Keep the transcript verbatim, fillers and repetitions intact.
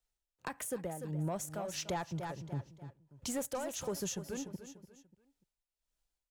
Achse Berlin-Moskau stärken könnten. Dieses deutsch-russische Bündnis